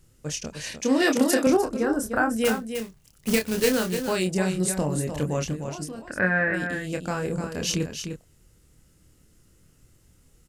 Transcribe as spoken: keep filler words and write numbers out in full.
Ось що. Чому я про це кажу? Я насправді, як людина, в якої діагностований тривожний розлад, і яка його теж лікує.